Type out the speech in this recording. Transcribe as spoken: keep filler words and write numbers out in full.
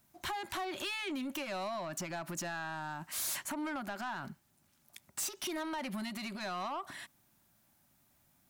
팔팔일 님께요. 제가 보자. 선물로다가 치킨 한 마리 보내드리고요.